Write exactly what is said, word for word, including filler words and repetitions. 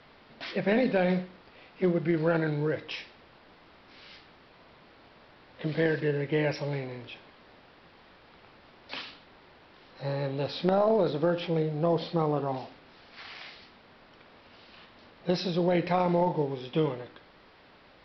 If anything, it would be running rich compared to the gasoline engine. And the smell is virtually no smell at all. This is the way Tom Ogle was doing it.